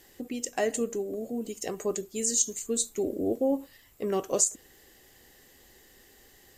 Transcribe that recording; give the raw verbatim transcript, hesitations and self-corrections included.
Das Gebiet Alto Douro liegt am portugiesischen Fluss Douro im Nordosten.